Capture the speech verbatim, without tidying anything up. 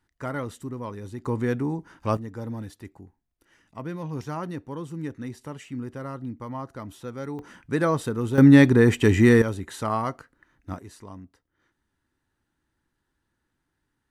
Karel studoval jazykovědu, hlavně germanistiku. Aby mohl řádně porozumět nejstarším literárním památkám severu, vydal se do země, kde ještě žije jazyk sák, na Island.